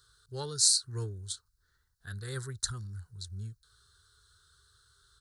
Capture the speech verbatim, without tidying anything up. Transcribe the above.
Wallace rose, and every tongue was mute.